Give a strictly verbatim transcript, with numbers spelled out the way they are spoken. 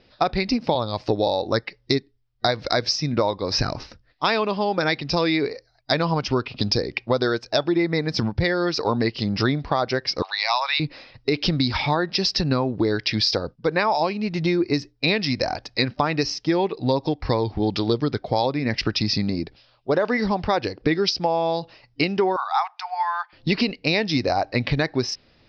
A painting falling off the wall, like it, I've I've seen it all go south. I own a home, and I can tell you, I know how much work it can take. Whether it's everyday maintenance and repairs or making dream projects a reality, it can be hard just to know where to start. But now all you need to do is Angie that and find a skilled local pro who will deliver the quality and expertise you need. Whatever your home project, big or small, indoor or outdoor, you can Angie that and connect with